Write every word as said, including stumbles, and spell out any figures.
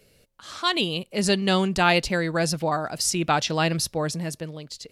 Honey is a known dietary reservoir of C. botulinum spores and has been linked to